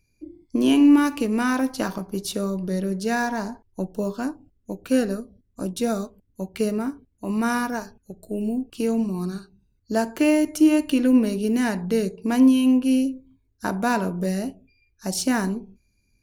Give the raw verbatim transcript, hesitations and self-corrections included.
Nying ma kimaro cako pi co obedo ojara, opoka, okelo, ojok, okema, omara, okumu ki omuna. Lake tye ki lumegine adek ma nying-gi Abalobe, Acan